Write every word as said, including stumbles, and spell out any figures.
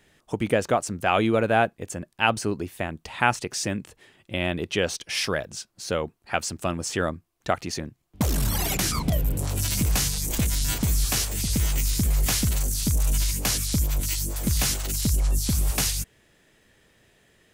Hope you guys got some value out of that. It's an absolutely fantastic synth, and it just shreds. So have some fun with Serum. Talk to you soon.